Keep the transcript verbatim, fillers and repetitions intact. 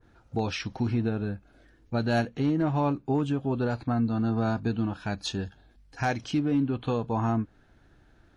با شکوهی داره و در عین حال اوج قدرتمندانه و بدون خدشه. ترکیب این دوتا با هم